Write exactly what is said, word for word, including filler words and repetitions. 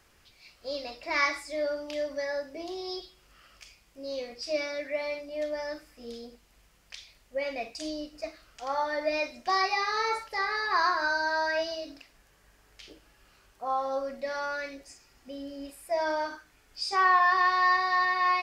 In a classroom you will be, new children you will see. When a teacher always by your side. Oh, don't be so shy.